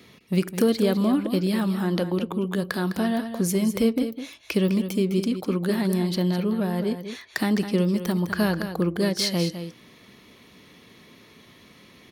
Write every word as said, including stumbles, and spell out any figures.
Victoria Mall eri aha muhanda gurikuruga Kampala kuza Entebbe, kilomita ibiri kuruga aha nyanja na Rubare kandi kilomita mukaaga kuruga aha Kishaayi.